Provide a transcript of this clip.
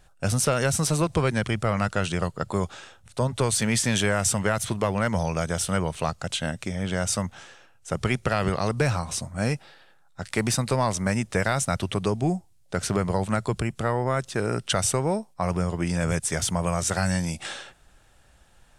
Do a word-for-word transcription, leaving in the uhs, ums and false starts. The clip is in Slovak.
Ja som sa, ja som sa zodpovedne pripravil na každý rok. Ako v tomto si myslím, že ja som viac futbalu nemohol dať. Ja som nebol flakač nejaký, hej, že ja som sa pripravil, ale behal som, hej. A keby som to mal zmeniť teraz, na túto dobu, tak sa budem rovnako pripravovať časovo, ale budem robiť iné veci. Ja som mal veľa zranení.